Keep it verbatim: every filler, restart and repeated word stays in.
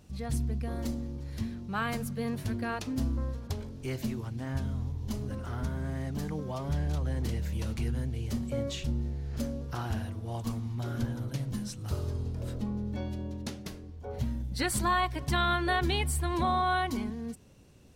Just begun, mine's been forgotten. If you are now, then I'm in a while. And if you're giving me an inch, I'd walk a mile in this love. Just like a dawn that meets the morning,